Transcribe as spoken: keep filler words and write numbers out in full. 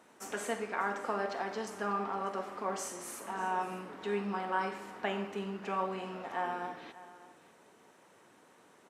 Specific art college, I just done a lot of courses um, during my life, painting, drawing. Uh,